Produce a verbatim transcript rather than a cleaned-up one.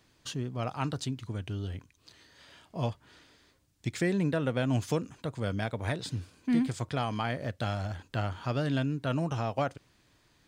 Så var der andre ting, de kunne være døde af. Og ved kvælning, der vil der være nogle fund, der kunne være mærker på halsen. Mm. Det kan forklare mig, at der, der har været en eller anden, der er nogen, der har rørt